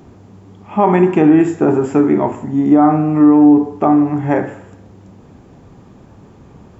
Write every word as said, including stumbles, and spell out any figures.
how many calories does a serving of Yang Rou Tang have